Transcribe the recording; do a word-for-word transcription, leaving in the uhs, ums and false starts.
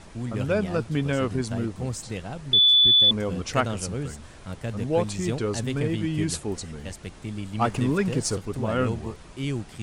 ou l'orignal qui possède une taille considérable qui peut être très dangereuse en cas de collision avec un véhicule. Respecter les limites de vitesse, surtout à l'aube et au cri